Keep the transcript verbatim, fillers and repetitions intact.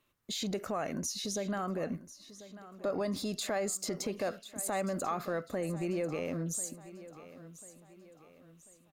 she declines. She's like, no, I'm good. She's like, no, I'm good. But when he tries to take up Simon's offer of playing video games,